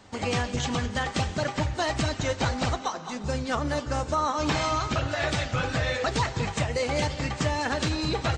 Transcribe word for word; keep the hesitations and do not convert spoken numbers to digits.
गया दुश्मन दा टक्कर फुक्के चाचे ताइयां भज गईयां ने गवाइयां बल्ले बल्ले चढ़े कचहरी।